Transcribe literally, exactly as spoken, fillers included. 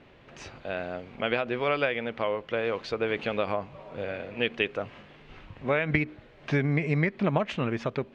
Men vi hade ju våra lägen i powerplay också där vi kunde ha eh, nypt dit den. Var en bit i mitten av matchen när vi satt upp